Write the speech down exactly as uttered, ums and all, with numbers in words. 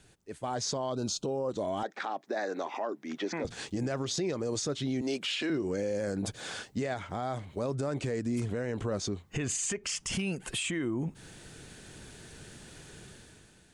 if I saw it in stores, oh, I'd cop that in a heartbeat just because mm. you never see them. It was such a unique shoe. And, yeah, uh, well done, K D. Very impressive. His sixteenth shoe